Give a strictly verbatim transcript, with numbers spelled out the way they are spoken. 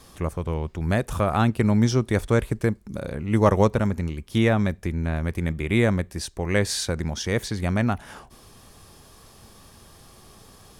αυτό το, του μέτρ, αν και νομίζω ότι αυτό έρχεται ε, λίγο αργότερα με την ηλικία, με την, ε, με την εμπειρία, με τις πολλές δημοσιεύσεις. Για μένα